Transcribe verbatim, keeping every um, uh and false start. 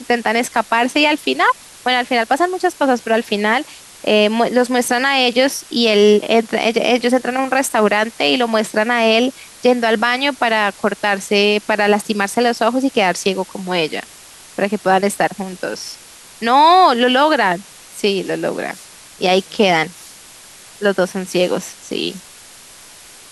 intentan escaparse y al final, bueno, al final pasan muchas cosas, pero al final eh, mu- los muestran a ellos y él, entra- ell- ellos entran a un restaurante y lo muestran a él yendo al baño para cortarse, para lastimarse los ojos y quedar ciego como ella, para que puedan estar juntos. No, lo logran, sí, lo logran. Y ahí quedan, los dos son ciegos, sí.